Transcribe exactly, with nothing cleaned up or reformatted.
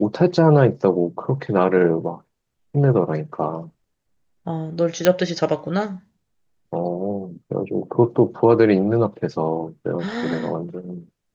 못할 줄 하나 있다고 그렇게 나를 막 혼내더라니까. 아, 널 쥐잡듯이 잡았구나. 어, 그래가지고 그것도 부하들이 있는 앞에서 그래가지고 내가 완전